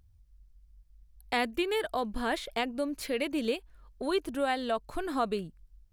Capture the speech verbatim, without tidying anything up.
এদ্দিনের অভ্যাস একদম ছেড়ে দিলে উইথড্রয়াল লক্ষণ হবেই